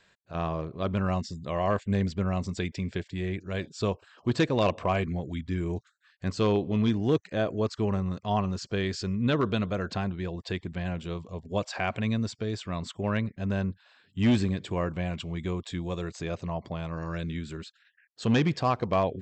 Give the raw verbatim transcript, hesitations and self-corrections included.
Uh, I've been around since, or our name's been around since eighteen fifty-eight, right? So we take a lot of pride in what we do. And so when we look at what's going on in the space, and never been a better time to be able to take advantage of, of what's happening in the space around scoring, and then using it to our advantage when we go to whether it's the ethanol plant or our end users. So maybe talk about